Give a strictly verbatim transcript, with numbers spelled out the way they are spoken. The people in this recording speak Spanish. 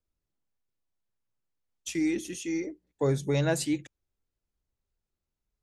Sí, sí, sí. Pues voy en la cicla.